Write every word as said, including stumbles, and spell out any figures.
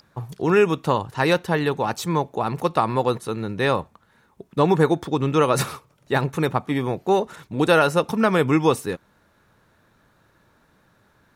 오늘부터 다이어트 하려고 아침 먹고 아무것도 안 먹었었는데요. 너무 배고프고 눈 돌아가서 양푼에 밥 비벼 먹고 모자라서 컵라면에 물 부었어요.